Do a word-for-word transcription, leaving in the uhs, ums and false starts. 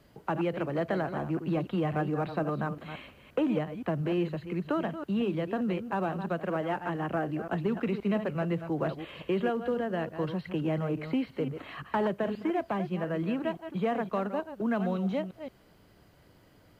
havia treballat a la ràdio i aquí a Ràdio Barcelona. Ella també és escriptora i ella també abans va treballar a la ràdio. Es diu Cristina Fernández Cubas. És l'autora de Coses que ja no existen. A la tercera pàgina del llibre ja recorda una monja